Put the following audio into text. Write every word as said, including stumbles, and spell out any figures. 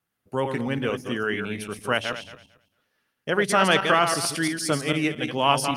broken window theory needs refreshing. Every time I cross the street, some idiot in a glossy